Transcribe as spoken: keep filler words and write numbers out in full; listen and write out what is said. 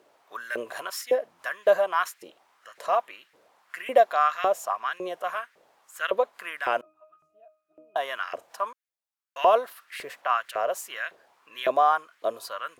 उल्लङ्घनस्य दण्डः नास्ति, तथापि क्रीडकाः सामान्यतः सर्वक्रीडानुभवस्य उन्नयनार्थं गोल्फ् शिष्टाचारस्य नियमान् अनुसरन्ति।